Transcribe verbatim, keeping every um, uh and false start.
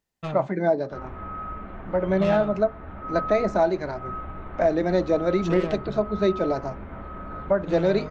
हाँ प्रॉफिट में आ जाता था। बट मैंने यार हाँ मतलब लगता है ये साल ही खराब है। पहले मैंने जनवरी मिड तक तो सब कुछ सही चल रहा था, बट जनवरी हाँ